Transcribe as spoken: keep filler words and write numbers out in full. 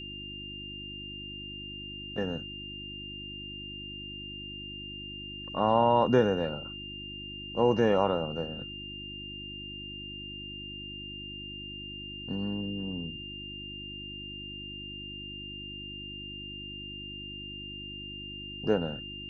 네네. 아, 네네네. 어, 네, 알아요. 네. 음, 네네.